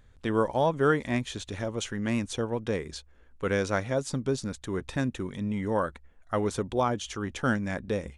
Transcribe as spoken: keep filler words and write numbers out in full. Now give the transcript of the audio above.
They were all very anxious to have us remain several days, but as I had some business to attend to in New York, I was obliged to return that day.